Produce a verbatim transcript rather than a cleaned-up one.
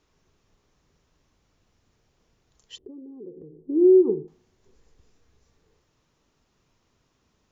что надо то мяу